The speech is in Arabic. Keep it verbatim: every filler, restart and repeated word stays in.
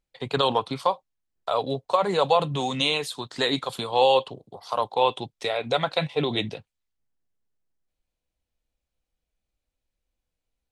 هي كده ولطيفة. آه، والقرية برضو ناس، وتلاقي كافيهات وحركات وبتاع، ده مكان حلو جدا.